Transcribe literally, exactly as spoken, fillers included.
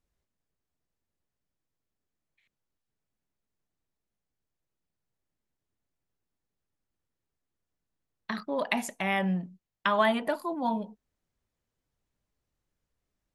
Aku S N. Awalnya tuh aku mau